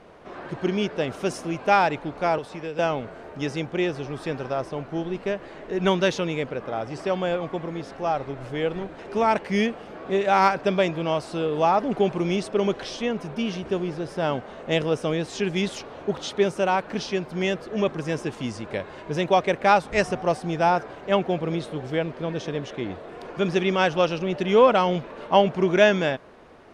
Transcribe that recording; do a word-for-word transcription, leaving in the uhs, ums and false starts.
que permitem facilitar e colocar o cidadão e as empresas no centro da ação pública, não deixam ninguém para trás. Isso é uma, um compromisso claro do Governo. Claro que há também do nosso lado um compromisso para uma crescente digitalização em relação a esses serviços, o que dispensará crescentemente uma presença física. Mas em qualquer caso, essa proximidade é um compromisso do Governo que não deixaremos cair. Vamos abrir mais lojas no interior, há um, há um programa